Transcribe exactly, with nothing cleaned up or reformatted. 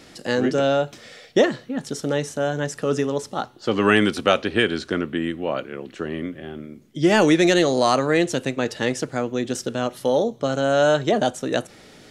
And uh, yeah, yeah, it's just a nice, uh, nice, cozy little spot. So the rain that's about to hit is going to be what? It'll drain and... Yeah, we've been getting a lot of rain, so I think my tanks are probably just about full. But uh, yeah, that's that's.